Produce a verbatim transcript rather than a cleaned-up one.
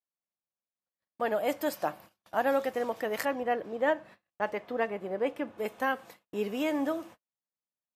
Bueno, esto está. Ahora lo que tenemos que dejar, mirar, mirar la textura que tiene. ¿Veis que está hirviendo?